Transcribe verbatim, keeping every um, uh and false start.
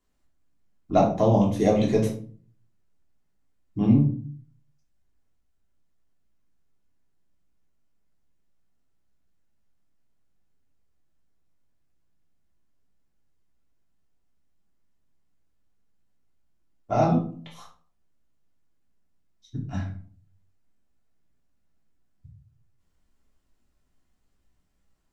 لا طبعا في قبل كده. مم. فعلا.